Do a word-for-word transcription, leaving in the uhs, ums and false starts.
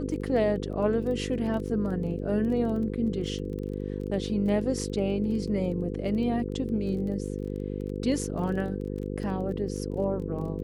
declared Oliver should have the money only on condition that he never stain his name with any act of meanness, dishonor, cowardice, or wrong.